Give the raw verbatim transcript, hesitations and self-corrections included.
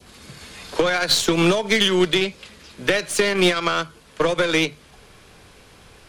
koja su mnogi ljudi decenijama proveli